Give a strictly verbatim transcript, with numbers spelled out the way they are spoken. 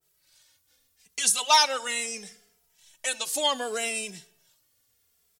is the latter rain and the former rain